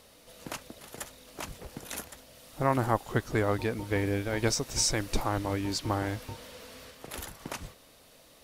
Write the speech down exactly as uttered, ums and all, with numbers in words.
I don't know how quickly I'll get invaded. I guess at the same time I'll use my